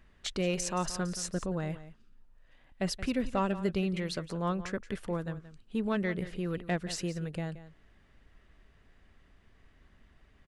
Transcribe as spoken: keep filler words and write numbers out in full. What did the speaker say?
Day saw some slip away. As Peter thought of the dangers of the long trip before them, he wondered if he would ever see them again.